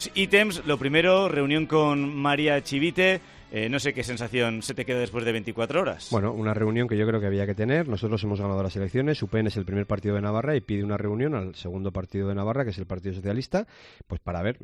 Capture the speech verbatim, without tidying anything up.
ítems. Lo primero, reunión con María Chivite. Eh, no sé qué sensación se te queda después de veinticuatro horas. Bueno, una reunión que yo creo que había que tener. Nosotros hemos ganado las elecciones. U P N es el primer partido de Navarra y pide una reunión al segundo partido de Navarra, que es el Partido Socialista, pues para ver